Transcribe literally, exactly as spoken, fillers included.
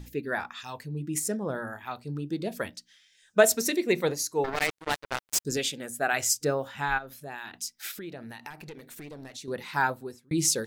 figure out how can we be similar or how can we be different. But specifically for the school, what I like about this position is that I still have that freedom, that academic freedom that you would have with research.